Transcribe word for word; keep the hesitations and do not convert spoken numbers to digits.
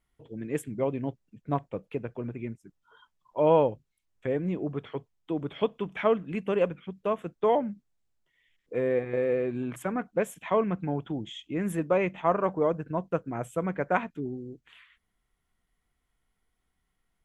ومن اسمه بيقعد ينط يتنطط كده كل ما تيجي يمسك. اه فاهمني. وبتحطه وبتحطه بتحاول ليه طريقه بتحطها في الطعم. آه، السمك بس تحاول ما تموتوش، ينزل بقى يتحرك ويقعد يتنطط مع السمكه تحت و...